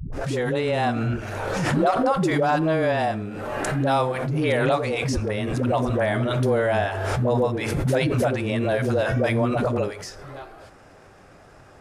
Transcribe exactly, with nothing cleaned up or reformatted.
Surely, um, not not too bad now. Um, no, here, a lot of aches and pains, but nothing permanent. We're uh, well, we'll be fighting fit again now for the big one in a couple of weeks.